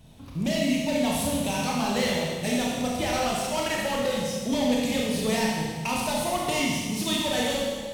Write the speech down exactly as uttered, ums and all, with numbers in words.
Meli ilikuwa inafunga kama leo na inakupatia allowance only four days. Wewe umekilia mzigo yako. After four days mzigo iko na yote.